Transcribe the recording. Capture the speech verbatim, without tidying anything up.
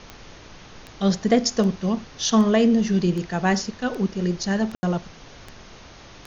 Els drets d'autor són l'eina jurídica bàsica utilitzada per a la producció.